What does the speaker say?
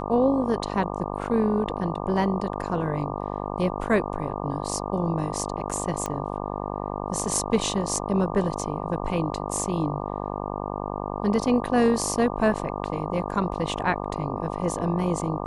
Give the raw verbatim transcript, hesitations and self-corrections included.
all that had the crude and blended colouring, the appropriateness almost excessive, the suspicious immobility of a painted scene, and it enclosed so perfectly the accomplished acting of his amazing